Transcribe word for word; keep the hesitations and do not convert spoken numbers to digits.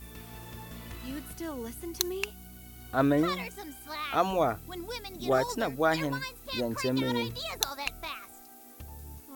You'd still listen to me? Amen. Cut her some slack. Amwa. When women get older, their minds can't crank out ideas all that fast.